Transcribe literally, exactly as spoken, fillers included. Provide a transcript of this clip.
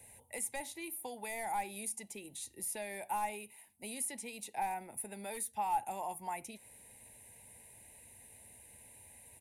especially for where I used to teach. So I, I used to teach um, for the most part of, of my teaching.